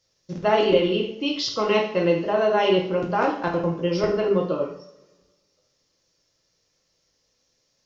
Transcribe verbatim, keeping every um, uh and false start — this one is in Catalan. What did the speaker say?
d'aire el·líptics connecten l'entrada d'aire frontal al compressor del motor.